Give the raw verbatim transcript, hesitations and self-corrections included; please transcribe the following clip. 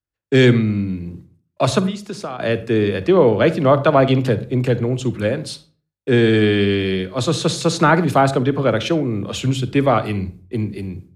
Øhm, og så viste det sig, at, øh, at det var jo rigtigt nok, der var ikke indkaldt, indkaldt nogen suppleant. Øh, og så, så, så snakkede vi faktisk om det på redaktionen, og syntes, at det var en, en, en